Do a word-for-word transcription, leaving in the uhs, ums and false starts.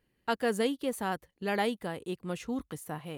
اکاذی کے ساتھ لڑائی کا ایک مشہور قصہ ہے ۔